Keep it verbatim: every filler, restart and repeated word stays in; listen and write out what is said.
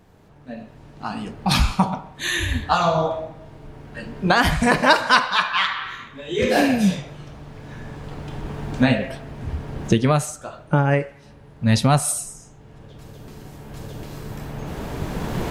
何？あ、いいよ。あのな言うたらないのか。じゃあ行きますか。はい。お願いします。